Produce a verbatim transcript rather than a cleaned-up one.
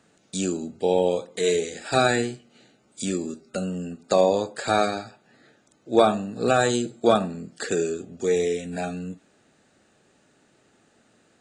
又无下海，又长刀骹，往来往去袂人。